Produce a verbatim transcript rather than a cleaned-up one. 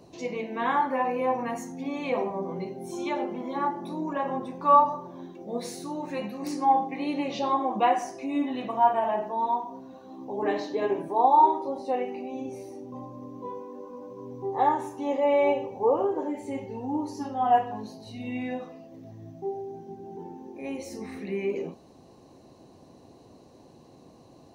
Les mains derrière, on inspire, on étire bien tout l'avant du corps, on souffle et doucement on plie les jambes, on bascule les bras vers l'avant, on relâche bien le ventre sur les cuisses. Inspirez, redressez doucement la posture et soufflez.